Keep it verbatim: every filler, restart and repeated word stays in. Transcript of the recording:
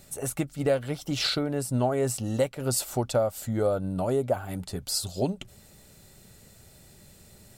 Es gibt wieder richtig schönes, neues, leckeres Futter für neue Geheimtipps rund